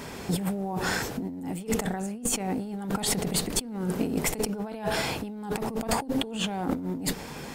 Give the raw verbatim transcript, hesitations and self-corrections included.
его вектор развития, и нам кажется это перспективно. И, кстати говоря, именно такой подход тоже